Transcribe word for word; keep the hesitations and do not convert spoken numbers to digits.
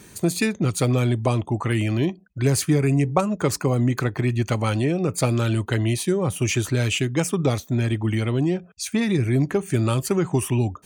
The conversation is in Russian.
Национальный банк Украины для сферы небанковского микрокредитования Национальную комиссию, осуществляющую государственное регулирование в сфере рынков финансовых услуг.